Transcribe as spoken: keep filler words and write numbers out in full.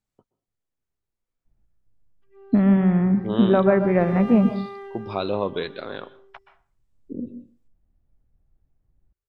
হুম। হুম। Blogger বিড়াল নাকি? খুব ভালো হবে এটা।